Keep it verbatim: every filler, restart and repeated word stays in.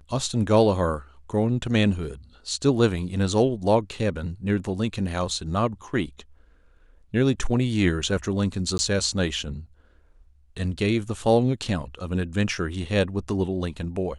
Austin Gollihar, grown to manhood, still living in his old log cabin near the Lincoln House in Knob Creek, nearly twenty years after Lincoln's assassination, and gave the following account of an adventure he had with the little Lincoln boy.